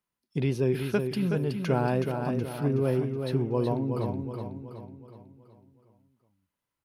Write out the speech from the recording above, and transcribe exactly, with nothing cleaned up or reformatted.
It is a fifteen-minute drive on the freeway to Wollongong.